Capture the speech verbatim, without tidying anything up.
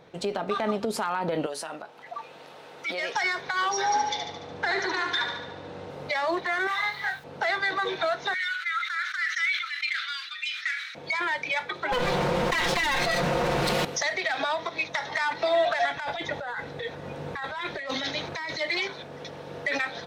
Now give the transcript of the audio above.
suci, tapi kan itu salah dan dosa, Mbak. Jadi saya tahu, saya juga ya udahlah, saya memang dosa, saya juga tidak mau mengikat. Jangan dia ada, saya tidak mau mengikat kamu karena kamu juga apa belum menikah, jadi dengan